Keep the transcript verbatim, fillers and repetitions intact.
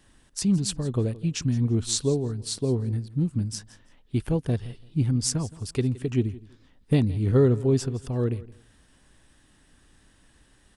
It seemed to Spargo that each man grew slower and slower in his movements. He felt that he himself was getting fidgety. Then he heard a voice of authority.